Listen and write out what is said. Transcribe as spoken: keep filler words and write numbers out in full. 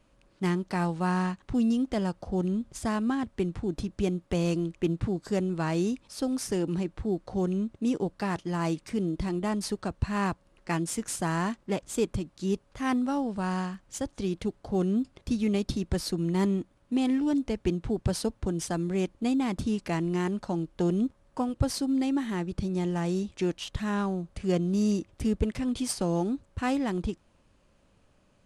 นางกล่าวว่าผู้หญิงแต่ละคนสามารถเป็นผู้ที่เปลี่ยนแปลงเป็นผู้เคลื่อนไหวส่งเสริมให้ผู้คนมีโอกาสหลายขึ้นทางด้านสุขภาพการศึกษาและเศรษฐกิจท่านเว้าว่าสตรีทุกคนที่อยู่ในที่ประชุมนั้นแม้นล้วนแต่เป็นผู้ประสบผลสำเร็จในหน้าที่การงานของตนกองประชุมในมหาวิทยาลัยจอร์จทาวน์เทือนนี้ถือเป็นครั้งที่สองภายหลังที่